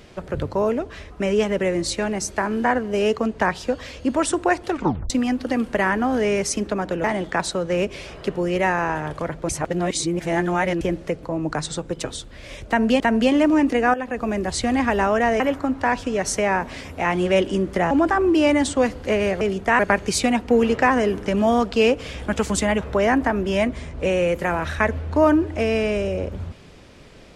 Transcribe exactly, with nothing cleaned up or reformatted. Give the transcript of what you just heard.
Los protocolos, medidas de prevención estándar de contagio y, por supuesto, el reconocimiento temprano de sintomatología en el caso de que pudiera corresponder no anual en paciente como caso sospechoso. También, también le hemos entregado las recomendaciones a la hora de dar el contagio, ya sea a nivel intra, como también en su eh, evitar reparticiones públicas, de, de modo que nuestros funcionarios puedan también eh, trabajar con... Eh,